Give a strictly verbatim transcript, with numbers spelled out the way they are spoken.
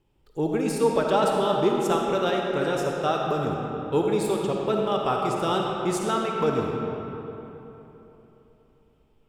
ઓગણીસસો પચાસમાં બિન સાંપ્રદાયિક પ્રજાસત્તાક બન્યું. ઓગણીસસો છપ્પનમાં પાકિસ્તાન ઇસ્લામિક બન્યું.